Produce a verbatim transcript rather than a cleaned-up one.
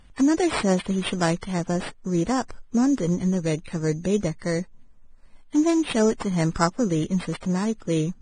Another says that he should like to have us read up London in the red-covered Baedeker, and then show it to him properly and systematically.